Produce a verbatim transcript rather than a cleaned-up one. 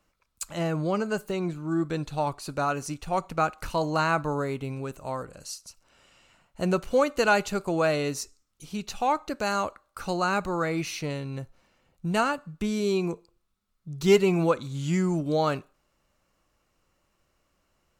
And one of the things Rubin talks about is he talked about collaborating with artists. And the point that I took away is he talked about collaboration not being getting what you want.